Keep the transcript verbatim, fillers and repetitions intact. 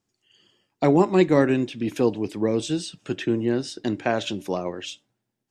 I want my garden to be filled with roses, petunias, and passion flowers.